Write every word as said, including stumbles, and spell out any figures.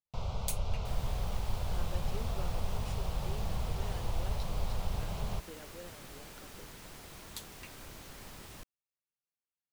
ahagati y'obubaho bw'eshonda hariho erangi ya kinekye hariho omupiira gw'erangi ya kakobe.